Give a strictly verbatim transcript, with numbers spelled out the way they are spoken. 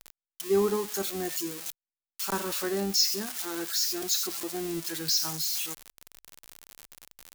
Lleure alternatiu: fa referència a accions que poden interessar als joves.